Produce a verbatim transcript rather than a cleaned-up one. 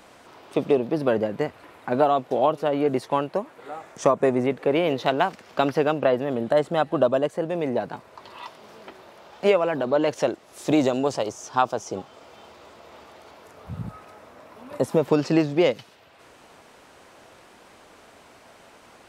Fifty rupees बढ़ जाते हैं। अगर आपको और चाहिए डिस्काउंट तो शॉप पे विज़िट करिए, इंशाल्लाह कम से कम प्राइस में मिलता है। इसमें आपको डबल एक्सेल भी मिल जाता। ये वाला double XL free jumbo size half अस्सीन, इसमें फुल स्लीव्स भी है।